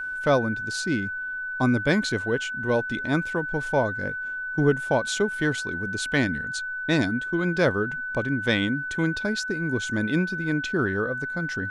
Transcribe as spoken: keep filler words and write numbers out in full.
fell into the sea, on the banks of which dwelt the Anthropophagi, who had fought so fiercely with the Spaniards, and who endeavored, but in vain, to entice the Englishmen into the interior of the country.